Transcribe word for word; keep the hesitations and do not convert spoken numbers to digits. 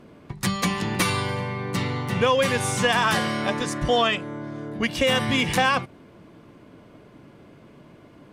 Knowing it's sad at this point, we can't be happy.